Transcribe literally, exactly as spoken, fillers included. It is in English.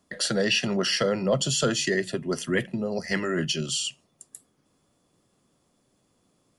Vaccination was shown not associated with retinal hemorrhages.